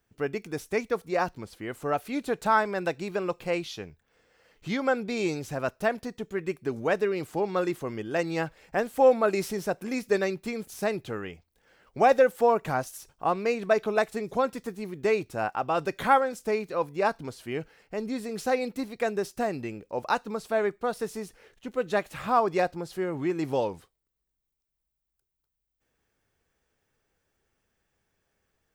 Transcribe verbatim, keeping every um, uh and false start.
predict the state of the atmosphere for a future time and a given location. Human beings have attempted to predict the weather informally for millennia and formally since at least the nineteenth century. Weather forecasts are made by collecting quantitative data about the current state of the atmosphere and using scientific understanding of atmospheric processes to project how the atmosphere will evolve.